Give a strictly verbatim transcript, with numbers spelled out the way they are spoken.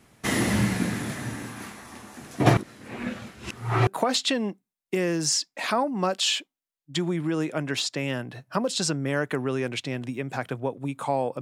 The question is, how much do we really understand? How much does America really understand the impact of what we call